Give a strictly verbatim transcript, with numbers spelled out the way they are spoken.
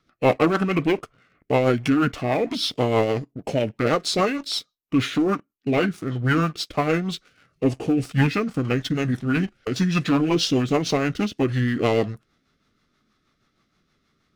Uh, I recommend a book by Gary Taubes uh, called Bad Science, The Short Life and Weird Times of Cold Fusion from nineteen ninety-three. I think he's a journalist, so he's not a scientist, but he um,